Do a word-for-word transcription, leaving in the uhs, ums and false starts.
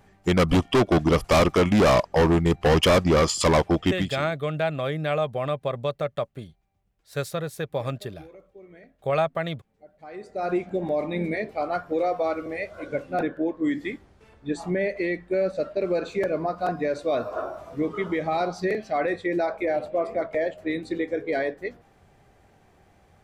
इन अभियुक्तों को गिरफ्तार कर लिया और उन्हें पहुंचा दिया सलाखों के पीछे। गाँ गंडा नई नाल बण पर्वत टपी शेषरे से पहुंचला कलापानी। अट्ठाईस तारीख को मॉर्निंग में थाना खोराबार में एक घटना रिपोर्ट हुई थी, जिसमें एक सत्तर वर्षीय रमाकांत जायसवाल जो कि बिहार से साढ़े छः लाख के आसपास का कैश ट्रेन से लेकर के आए थे,